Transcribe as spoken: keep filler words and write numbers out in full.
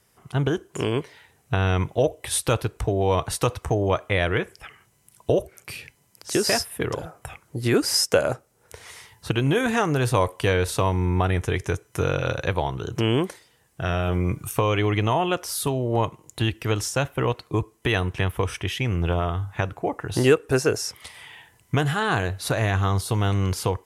en bit. Mm. Um, och stött på, stött på Aerith och Just Sephiroth. Det. Just det. Så det, nu händer det saker som man inte riktigt uh, är van vid. Mm. Um, för i originalet så dyker väl Sephiroth upp egentligen först i Shinra Headquarters. Ja, precis. Men här så är han som en sorts